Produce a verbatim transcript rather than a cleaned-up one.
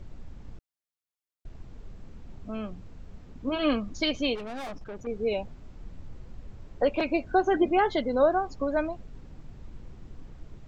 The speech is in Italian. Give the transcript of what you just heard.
Mh. Mh, sì, sì, li conosco, sì, sì. E che che cosa ti piace di loro, scusami?